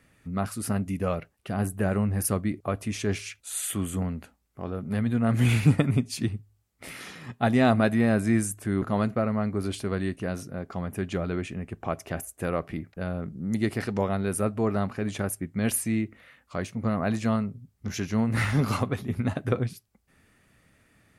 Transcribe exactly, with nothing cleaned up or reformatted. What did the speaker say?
مخصوصا دیدار که از درون حسابی آتیشش سوزوند. حالا نمیدونم یعنی چی. علی احمدی عزیز تو کامنت برای من گذاشته، ولی یکی از کامنت جالبش اینه که پادکست تراپی، میگه که واقعا لذت بردم، خیلی چسبید، مرسی. خواهش میکنم علی جان، نوش جون، قابلی نداشت.